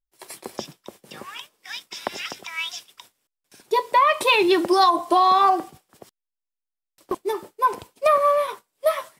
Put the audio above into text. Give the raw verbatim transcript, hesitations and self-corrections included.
Get back here, you blow ball! No, no, no, no, no, no!